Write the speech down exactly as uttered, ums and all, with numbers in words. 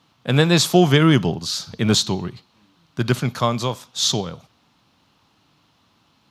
And then there's four variables in the story, the different kinds of soil.